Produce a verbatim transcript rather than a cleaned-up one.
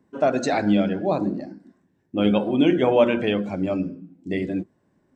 따르지 아니하려고 하느냐? 너희가 오늘 여호와를 배역하면 내일은